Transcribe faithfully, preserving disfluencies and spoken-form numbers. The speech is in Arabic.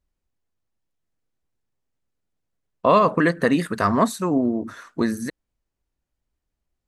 اه، كل التاريخ بتاع مصر و... وازاي